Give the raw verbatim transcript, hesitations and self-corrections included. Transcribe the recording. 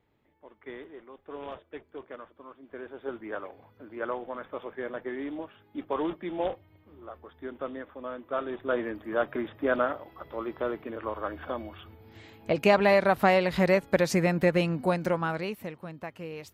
porque el otro aspecto que a nosotros nos interesa es el diálogo, el diálogo con esta sociedad en la que vivimos. Y por último, la cuestión también fundamental es la identidad cristiana o católica de quienes lo organizamos. El que habla es Rafael Jerez, presidente de Encuentro Madrid. Él cuenta que